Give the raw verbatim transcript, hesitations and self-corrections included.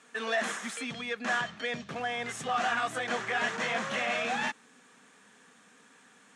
Unless you see we have not been playing, the slaughterhouse ain't no goddamn game.